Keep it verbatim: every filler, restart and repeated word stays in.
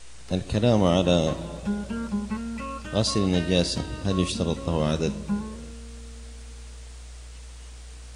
الكلام على غسل النجاسة هل يشترط له عدد؟